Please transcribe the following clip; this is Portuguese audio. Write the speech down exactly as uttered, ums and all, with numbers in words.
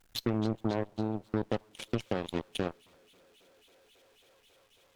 Gostei muito mais do que dos teus pais, digo já.